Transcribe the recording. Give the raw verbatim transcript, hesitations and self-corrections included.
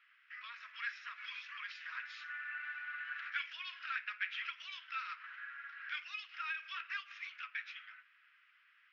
passa por esses abusos policiais. Eu vou lutar, Itapetinga, eu vou lutar. Eu vou lutar, eu vou até o fim, Itapetinga.